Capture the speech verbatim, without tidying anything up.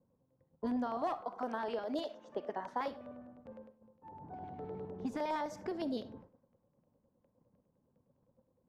運動を行うようにしてください。膝や足首に